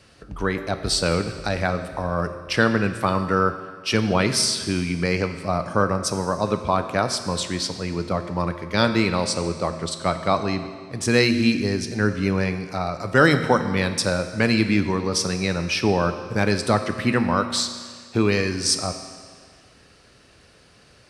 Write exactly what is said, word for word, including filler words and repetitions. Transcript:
Great episode. I have our chairman and founder, Jim Weiss, who you may have uh, heard on some of our other podcasts, most recently with Doctor Monica Gandhi and also with Doctor Scott Gottlieb. And today he is interviewing uh, a very important man to many of you who are listening in, I'm sure, and that is Doctor Peter Marks, who is uh,